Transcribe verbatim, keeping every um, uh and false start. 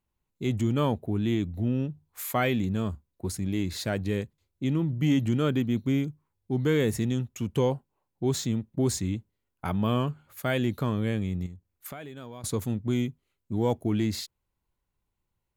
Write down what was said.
ejò náà kò lè gún fáìlì náà, kò sì lè ṣàjẹ. Inú bí ejò náà débi pé ó bẹ̀rẹ̀ sí ní tutọ́, ó sì ń pòṣé, àmọ́ fáìlì kan rẹ́rìn ni. Fáìlì náà wá sọ fún un pé ìwọ kò lè